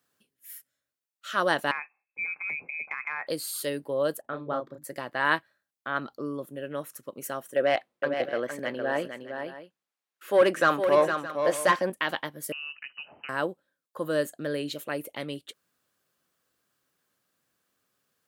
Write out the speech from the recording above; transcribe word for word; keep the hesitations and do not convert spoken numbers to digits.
However, is so good and well put together. I'm loving it enough to put myself through it and give it a listen anyway. anyway. For example, For example, the second ever episode now covers Malaysia Flight M H